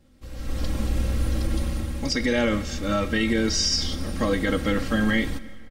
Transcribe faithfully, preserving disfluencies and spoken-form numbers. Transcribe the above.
Once I get out of uh, Vegas, I'll probably get a better frame rate.